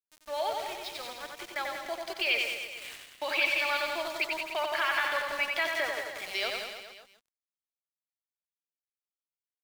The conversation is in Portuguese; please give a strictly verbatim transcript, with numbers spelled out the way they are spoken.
outro idioma senão o português. Porque senão eu não consigo focar na documentação, entendeu?